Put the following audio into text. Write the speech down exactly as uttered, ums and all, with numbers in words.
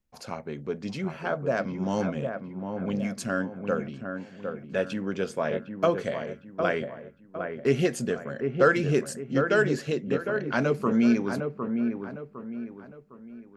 topic, but did you have that moment when you turned thirty that you were just like, okay, like, like it hits different. thirty hits, your thirties hit different. I know for me it was. I know for me it was. I know for me it was.